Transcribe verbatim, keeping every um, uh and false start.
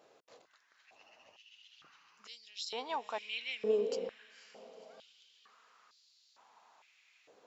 день рождения у камиля минки